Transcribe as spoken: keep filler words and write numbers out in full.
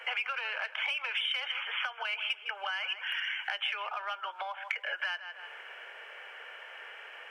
Have you got a, a team of chefs somewhere hidden away at your Arundel Mosque that